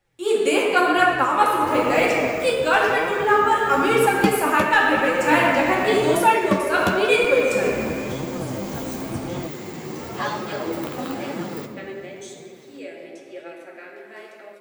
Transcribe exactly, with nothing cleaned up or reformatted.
ई देख के हमरा तामस उठैत अछि कि कर्ज में डूबला पर अमीर सबके सहायता भेटैत छै जखन कि दोसर लोक सब पीड़ित होइत छै।